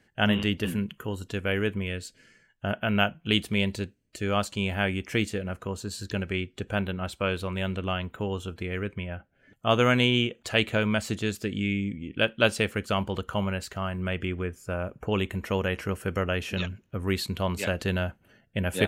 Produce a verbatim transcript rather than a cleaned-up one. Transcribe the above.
and indeed different causative arrhythmias. Uh, and that leads me into to asking you how you treat it. And of course, this is going to be dependent, I suppose, on the underlying cause of the arrhythmia. Are there any take-home messages that you, let, let's say, for example, the commonest kind, maybe with uh, poorly controlled atrial fibrillation yeah. of recent onset yeah. in a in a